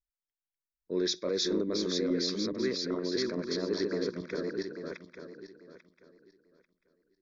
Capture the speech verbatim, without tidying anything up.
Les parets són de maçoneria simple amb les cantonades de pedra picada.